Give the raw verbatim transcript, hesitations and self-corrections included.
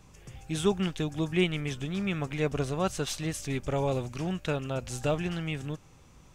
Изогнутые углубления между ними могли образоваться вследствие провалов грунта над сдавленными внутрь